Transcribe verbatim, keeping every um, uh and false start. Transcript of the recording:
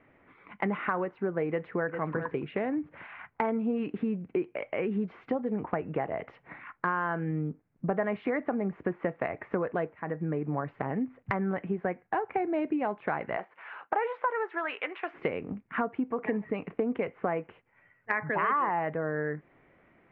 and how it's related to our conversations. And he he he still didn't quite get it. Um, but then I shared something specific, so it like kind of made more sense. And he's like, okay, maybe I'll try this. But I just thought it was really interesting how people can think think it's like sacrilegious. Bad or